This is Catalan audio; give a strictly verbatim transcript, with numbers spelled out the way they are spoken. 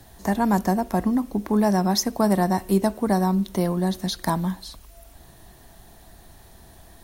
Està rematada per una cúpula de base quadrada i decorada amb teules d'escames.